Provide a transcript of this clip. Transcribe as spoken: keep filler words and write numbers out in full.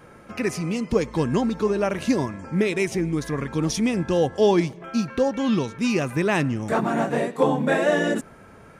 El crecimiento económico de la región merecen nuestro reconocimiento hoy y todos los días del año. Cámara de Comercio.